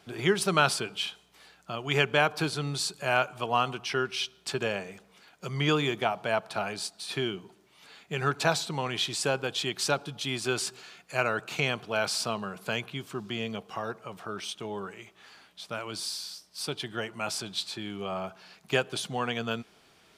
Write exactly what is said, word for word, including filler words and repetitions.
Here's the message. Uh, we had baptisms at Valanda Church today. Amelia got baptized too. In her testimony, she said that she accepted Jesus at our camp last summer. Thank you for being a part of her story. So that was such a great message to uh, get this morning. And then